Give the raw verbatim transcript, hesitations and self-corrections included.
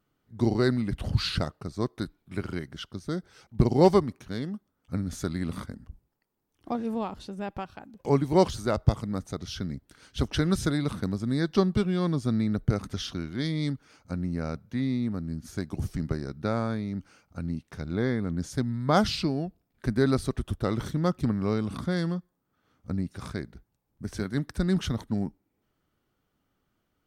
גורם לתחושה כזאת, לרגש כזה. ברוב המקרים אני מנסה להילחם. או לברוח, שזה הפחד. או לברוח, שזה הפחד מהצד השני. עכשיו, כשאני מנסה להילחם, אז אני אהיה ג'ון בריון, אז אני אנפח את השרירים, אני יעדים, אני אנסה גרופים בידיים, אני אקלל, אני אעשה משהו כדי לעשות את אותה לחימה, כי אם אני לא אלחם, אני אכחד. בצעדים קטנים, כשאנחנו